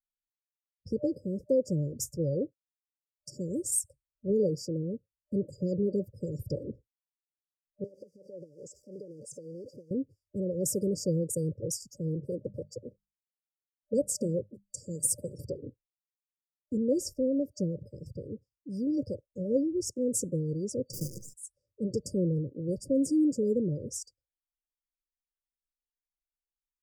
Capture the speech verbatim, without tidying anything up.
People craft their jobs through task, relational, and cognitive crafting. We'll look at a couple of those from the next very time, and I'm also going to share examples to try and paint the picture. Let's start with task crafting. In this form of job crafting, you look at all your responsibilities or tasks and determine which ones you enjoy the most,